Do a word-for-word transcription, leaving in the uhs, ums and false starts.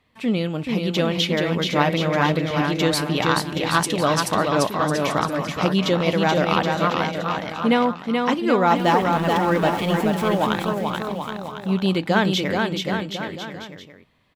Afternoon when Peggy Jo and Cherry were driving around in Peggy Jo's Fiat, they passed a Wells Fargo armored truck. Peggy Jo made a rather odd comment. You know, you know, I can go rob that and not worry about anything for a while. You need a gun, Cherry.